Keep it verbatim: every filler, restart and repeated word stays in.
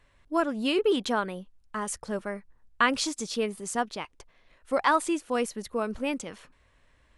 "What'll you be, Johnny?" asked Clover, anxious to change the subject, for Elsie's voice was growing plaintive.